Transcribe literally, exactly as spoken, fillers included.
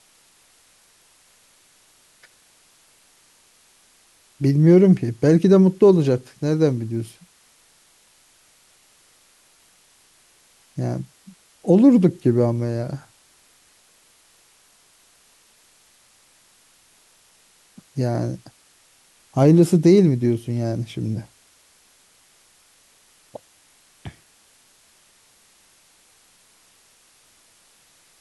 Bilmiyorum ki. Belki de mutlu olacaktık. Nereden biliyorsun? Yani olurduk gibi ama ya. Yani hayırlısı değil mi diyorsun yani şimdi?